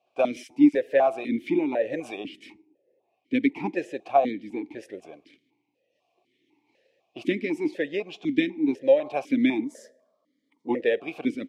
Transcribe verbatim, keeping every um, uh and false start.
dass diese Verse in vielerlei Hinsicht der bekannteste Teil dieser Epistel sind. Ich denke, es ist für jeden Studenten des Neuen Testaments und der Briefe des